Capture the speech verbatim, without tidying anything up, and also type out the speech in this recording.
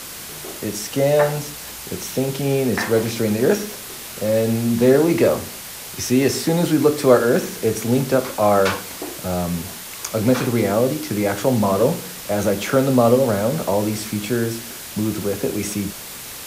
It scans, it's thinking, it's registering the Earth, and there we go. You see, as soon as we look to our Earth, it's linked up our um, augmented reality to the actual model. As I turn the model around, all these features moved with it. We see